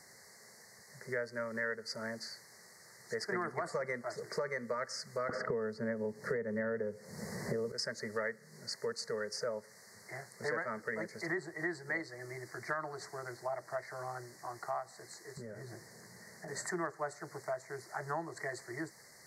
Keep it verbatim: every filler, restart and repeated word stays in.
If you guys know narrative science, basically you plug in plug in box box scores and it will create a narrative. It will essentially write a sports story itself. Yeah, which I found pretty like, interesting. It is it is amazing. I mean, for journalists where there's a lot of pressure on on costs, it's it's yeah. amazing. And it's two Northwestern professors. I've known those guys for years.